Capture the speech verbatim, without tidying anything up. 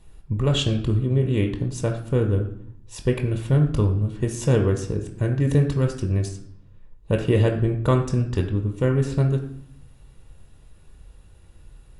Blushing to humiliate himself further, speaking in a firm tone of his services and disinterestedness, that he had been contented with a very slender